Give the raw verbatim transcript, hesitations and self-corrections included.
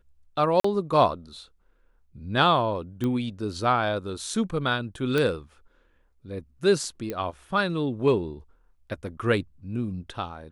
are all the gods. Now do we desire the Superman to live. Let this be our final will at the great noontide.